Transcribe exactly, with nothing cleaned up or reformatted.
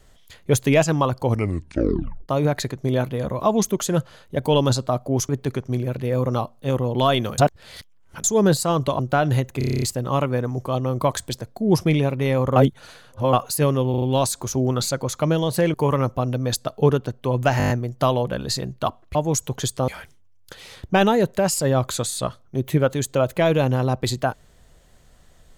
josta jäsenmaalle kohdennetaan yhdeksänkymmentä miljardia euroa avustuksina ja kolmesataakuusikymmentä miljardia euroa lainoina. Suomen saanto on tämänhetkisten arvioiden mukaan noin kaksi pilkku kuusi miljardia euroa. Se on ollut laskusuunnassa, koska meillä on selvä koronapandemiasta odotettua vähemmän taloudellisiin avustuksista. Mä en aio tässä jaksossa, nyt hyvät ystävät, käydään nämä läpi sitä